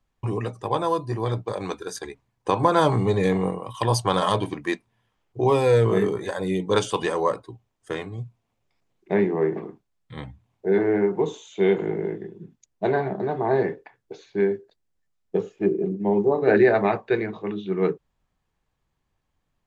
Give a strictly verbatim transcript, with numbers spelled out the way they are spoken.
يقول لك طب انا اودي الولد بقى المدرسه ليه؟ طب ما انا من خلاص، ما انا قاعده في البيت، ايوه ويعني بلاش تضييع وقته. فاهمني؟ ايوه ايوه. مم. أه بص، أه انا انا معاك، بس بس الموضوع بقى ليه ابعاد تانية خالص دلوقتي.